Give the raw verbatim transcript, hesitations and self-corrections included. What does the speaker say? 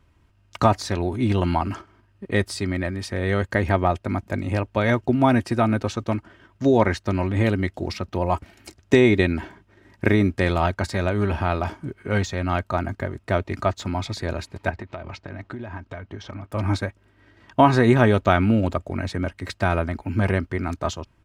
katseluilman etsiminen, niin se ei ole ehkä ihan välttämättä niin helppoa. Ja kun mainitsit Anne tuossa tuon vuoriston, oli helmikuussa tuolla teiden rinteillä aika siellä ylhäällä öiseen aikaan ja kävi, käytiin katsomassa siellä sitten tähtitaivasta. Ja kyllähän täytyy sanoa, että onhan se, onhan se ihan jotain muuta kuin esimerkiksi täällä niin kuin merenpinnan tasot